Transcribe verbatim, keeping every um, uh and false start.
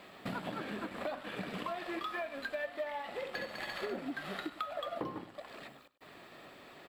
Maybe you should have said that.